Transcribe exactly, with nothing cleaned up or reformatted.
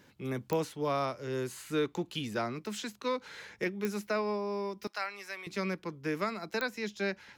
posła z Kukiza. No to wszystko jakby zostało totalnie zamiecione pod dywan, a teraz jeszcze